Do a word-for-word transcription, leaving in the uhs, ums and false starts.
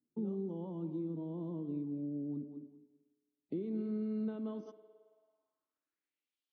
الله راغبون إنما